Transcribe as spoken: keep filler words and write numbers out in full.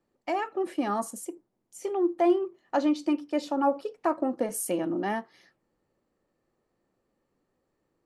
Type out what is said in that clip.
É a confiança. Se, se não tem, a gente tem que questionar o que está acontecendo, né?